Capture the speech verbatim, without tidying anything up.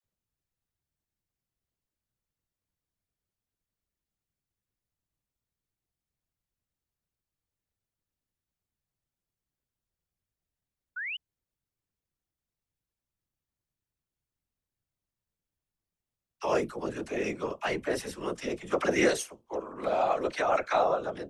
Hoy, como yo te digo, hay veces uno tiene que, yo aprendí eso por la, lo que abarcaba la mente.